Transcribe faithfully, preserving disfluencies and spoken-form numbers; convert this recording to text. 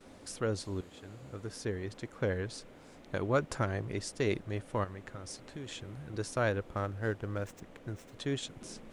The resolution of the series declares at what time a state may form a constitution and decide upon her domestic institutions.